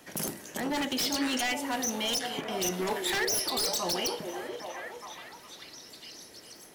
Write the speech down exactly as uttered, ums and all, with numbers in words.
I'm going to be showing you guys how to make a rope chart or a buoy.